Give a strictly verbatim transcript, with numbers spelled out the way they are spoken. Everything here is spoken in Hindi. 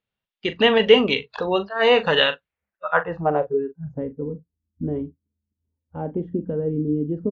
कितने में देंगे? तो बोलता है एक हजार। तो आर्टिस्ट मना कर देता है साइड पे, बोल नहीं, आर्टिस्ट की कदर ही नहीं है, जिसको